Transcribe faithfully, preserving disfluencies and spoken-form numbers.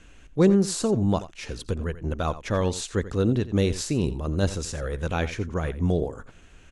When so much has been written about Charles Strickland, it may seem unnecessary that I should write more.